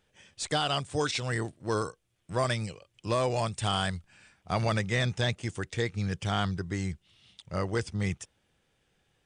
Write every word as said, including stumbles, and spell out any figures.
Scott, unfortunately, we're running low on time. I want to again thank you for taking the time to be uh, with me.